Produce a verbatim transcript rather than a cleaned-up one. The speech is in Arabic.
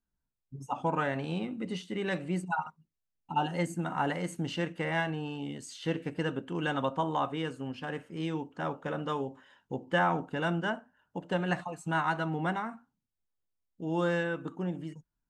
فيزا حرة يعني ايه؟ بتشتري لك فيزا على اسم على اسم شركة، يعني شركة كده بتقول انا بطلع فيز ومش عارف ايه وبتاع والكلام ده و- وبتاع والكلام ده، وبتعمل لك حاجة اسمها عدم ممانعة، وبتكون الفيزا